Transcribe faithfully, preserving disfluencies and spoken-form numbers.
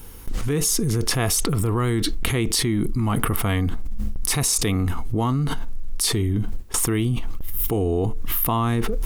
This is a test of the Rode K two microphone. Testing one, two, three, four, five,